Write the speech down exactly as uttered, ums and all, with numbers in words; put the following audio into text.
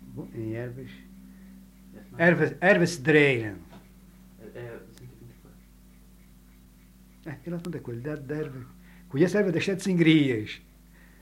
In Jervis. Ervis, Ervisdreden. Eh, che la fonte è quel da Dervis. Qui serve da scezzingriesci.